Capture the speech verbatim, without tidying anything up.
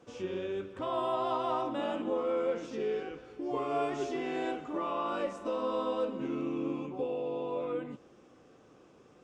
Worship, come and worship, worship Christ the newborn.